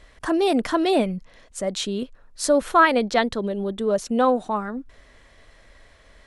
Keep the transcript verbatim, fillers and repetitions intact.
"Come in, come in," said she. "So fine a gentleman will do us no harm."